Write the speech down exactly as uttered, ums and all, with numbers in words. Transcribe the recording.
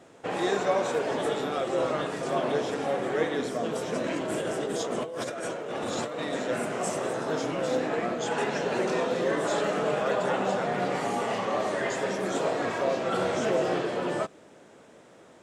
He is also the president of the foundation called the Radius Foundation, which supports studies and traditions on spiritual use, items, and special stuff.